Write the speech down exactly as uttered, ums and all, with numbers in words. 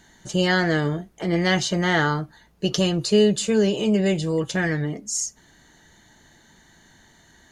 The Nacional and the Nacional became two truly individual tournaments.